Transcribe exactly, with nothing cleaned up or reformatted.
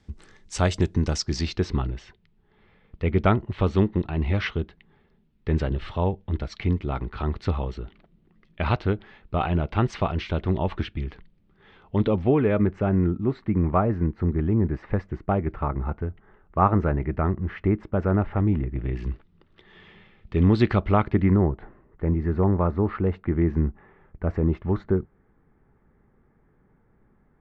zeichneten das Gesicht des Mannes. Der Gedanken versunken einherschritt, denn seine Frau und das Kind lagen krank zu Hause. Er hatte bei einer Tanzveranstaltung aufgespielt. Und obwohl er mit seinen lustigen Weisen zum Gelingen des Festes beigetragen hatte, waren seine Gedanken stets bei seiner Familie gewesen. Den Musiker plagte die Not, denn die Saison war so schlecht gewesen, dass er nicht wusste,